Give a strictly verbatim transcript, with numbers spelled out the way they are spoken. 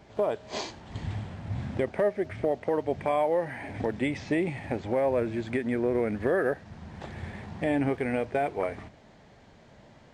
but they're perfect for portable power, for D C, as well as just getting your little inverter and hooking it up that way.